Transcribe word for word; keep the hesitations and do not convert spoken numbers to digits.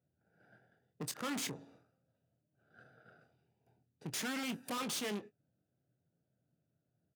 It's crucial to truly function